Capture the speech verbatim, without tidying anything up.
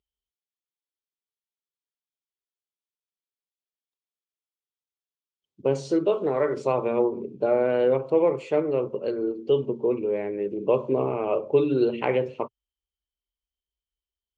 بس البطنة يا راجل صعب أوي، ده يعتبر شامل الطب كله، يعني البطنة كل حاجة تحط.